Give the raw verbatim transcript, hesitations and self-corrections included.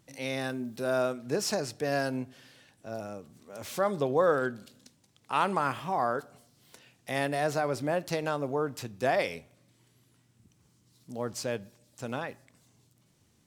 And uh, this has been uh, from the Word on my heart. And as I was meditating on the Word today, the Lord said, tonight,